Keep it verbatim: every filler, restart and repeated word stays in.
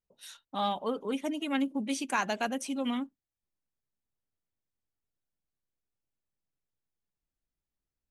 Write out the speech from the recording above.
আহ ও- ওইখানে কি মানে খুব বেশি কাদা কাদা ছিল না?